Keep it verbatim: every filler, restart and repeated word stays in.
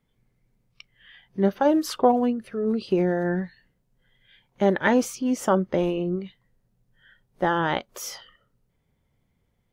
And if I'm scrolling through here and I see something that